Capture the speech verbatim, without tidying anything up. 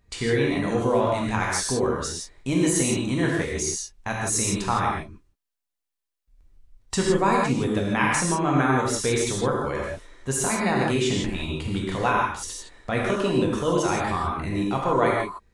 tiering and overall impact scores in the same interface at the same time. To provide you with the maximum amount of space to work with, the side navigation pane can be collapsed by clicking the close icon in the upper right